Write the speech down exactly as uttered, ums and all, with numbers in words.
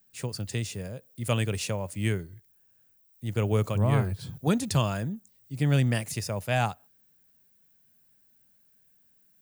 shorts and a T-shirt, you've only got to show off you. You've got to work on right. you. Wintertime, you can really max yourself out.